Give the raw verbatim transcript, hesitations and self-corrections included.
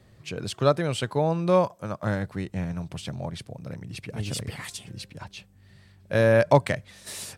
Cioè, scusatemi un secondo, no, eh, qui eh, non possiamo rispondere, mi dispiace. Mi dispiace. Ragazzi, mi dispiace. Eh, ok,